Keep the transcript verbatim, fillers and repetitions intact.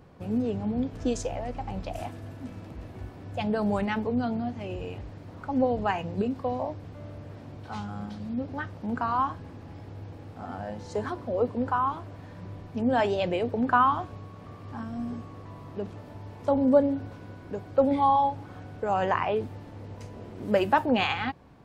Những gì Ngân muốn chia sẻ với các bạn trẻ? Chặng đường mười năm của Ngân thì có vô vàn biến cố, uh, nước mắt cũng có, uh, sự hất hủi cũng có, những lời dè bỉu cũng có, uh, được tôn vinh, được tung hô, rồi lại bị vấp ngã.